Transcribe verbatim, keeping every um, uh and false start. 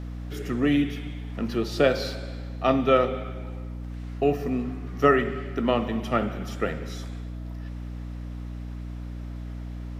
to read and to assess under often very demanding time constraints.